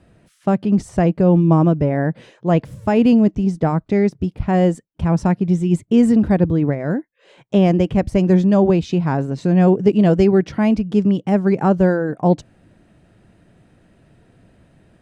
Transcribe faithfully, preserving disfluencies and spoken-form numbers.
fucking psycho mama bear, like fighting with these doctors because Kawasaki disease is incredibly rare. And they kept saying, there's no way she has this. So no, that, you know, they were trying to give me every other alternative.